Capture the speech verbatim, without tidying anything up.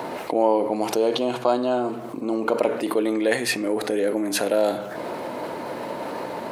Como, como estoy aquí en España, nunca practico el inglés y sí me gustaría comenzar a,